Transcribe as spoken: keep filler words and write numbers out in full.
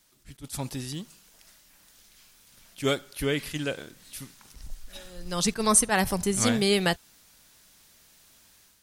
plutôt de fantaisie. Tu as, tu as écrit... La, tu... Euh, non, j'ai commencé par la fantaisie, ouais. mais ma